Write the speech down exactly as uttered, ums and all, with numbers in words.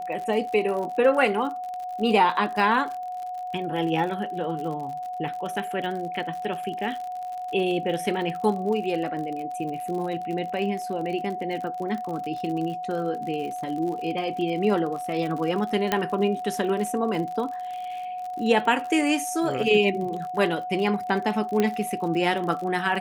¿cachai? Pero, pero bueno, mira, acá en realidad los, los, los, las cosas fueron catastróficas, eh, pero se manejó muy bien la pandemia en Chile. Fuimos el primer país en Sudamérica en tener vacunas. Como te dije, el ministro de Salud era epidemiólogo, o sea, ya no podíamos tener a mejor ministro de Salud en ese momento. Y aparte de eso, eh, bueno, teníamos tantas vacunas que se convidaron, vacunas